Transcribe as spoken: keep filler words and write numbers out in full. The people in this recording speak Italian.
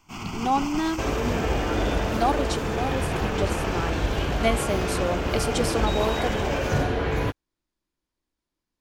non, non recitare stringersi mai, nel senso, è successo una volta di